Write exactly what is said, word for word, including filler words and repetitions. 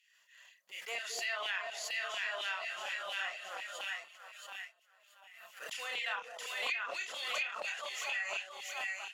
They'll sell out, sell out, sell out, for twenty dollars. We, we gonna talk about this, man.